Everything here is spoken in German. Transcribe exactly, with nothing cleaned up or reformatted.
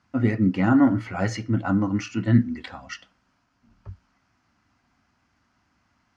werden gerne und fleißig mit anderen Studenten getauscht.